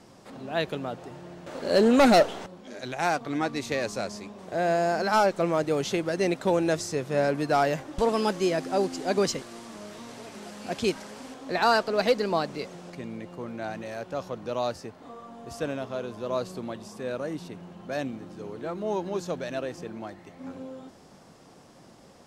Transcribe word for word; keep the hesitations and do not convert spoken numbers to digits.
العائق المادي. المهر. العائق المادي شيء أساسي. آه العائق المادي أول شيء، بعدين يكون نفسه في البداية. الظروف المادية أو أقوى شيء. أكيد. العائق الوحيد المادي. يمكن يكون يعني تاخذ دراسة، السنة خارج دراسته ماجستير أي شيء بعدين تتزوج، مو مو سبب يعني رئيسي المادي.